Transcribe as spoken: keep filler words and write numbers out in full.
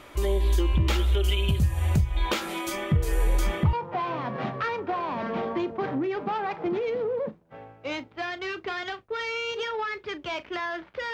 So do so these. Oh, Bab, I'm glad they put real borax in you. It's a new kind of clean you want to get close to.